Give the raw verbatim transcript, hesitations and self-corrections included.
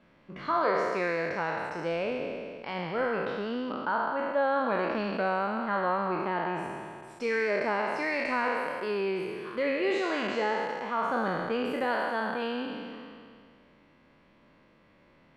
color stereotypes today and where we came up with them, where they came from, how long we've had these stereotypes. Stereotypes is, they're usually just how someone thinks about something